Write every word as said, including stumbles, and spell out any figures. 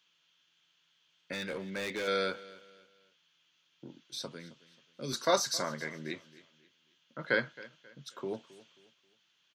and Omega something. Oh, this Classic Sonic I can be. Okay, that's cool.